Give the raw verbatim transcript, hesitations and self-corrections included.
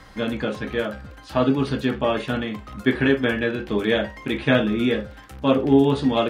ਗਾ नहीं कर सकिया। सतगुर सच्चे पातशाह ने बिखड़े पैंडे ते तोरिया, प्रीख्या लई है, पर वो संभाल